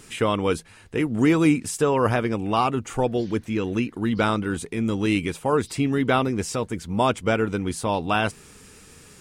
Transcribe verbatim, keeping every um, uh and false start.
Sean, was they really still are having a lot of trouble with the elite rebounders in the league. As far as team rebounding, the Celtics much better than we saw last.